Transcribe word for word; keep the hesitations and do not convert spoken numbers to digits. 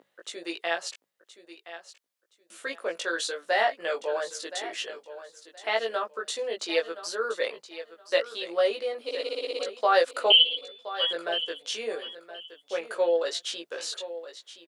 to the est, to the est. Frequenters of that noble institution had an opportunity of observing that he laid in his supply of coal in the month of June, when coal is cheapest.